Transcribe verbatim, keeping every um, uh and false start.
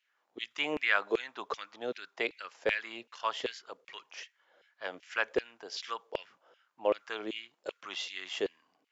We think they are going to continue to take a fairly cautious approach and flatten the slope of monetary appreciation.